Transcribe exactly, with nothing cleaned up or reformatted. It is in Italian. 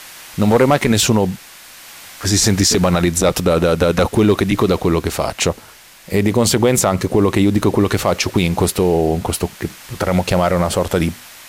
non vorrei mai che nessuno si sentisse banalizzato da, da, da, da quello che dico, da quello che faccio, e di conseguenza anche quello che io dico e quello che faccio qui in questo, in questo che potremmo chiamare una sorta di